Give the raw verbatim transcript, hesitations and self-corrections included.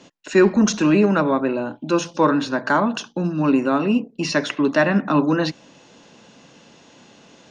Féu construir una bòbila, dos forns de calç, un molí d'oli i s'explotaren algunes.